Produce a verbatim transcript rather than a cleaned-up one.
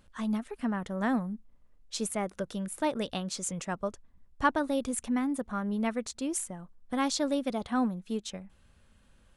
"I never come out alone," she said, looking slightly anxious and troubled. "Papa laid his commands upon me never to do so, but I shall leave it at home in future."